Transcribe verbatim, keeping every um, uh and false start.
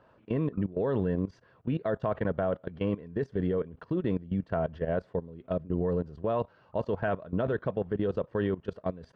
in New Orleans. We are talking about a game in this video, including the Utah Jazz, formerly of New Orleans as well. Also have another couple videos up for you just on this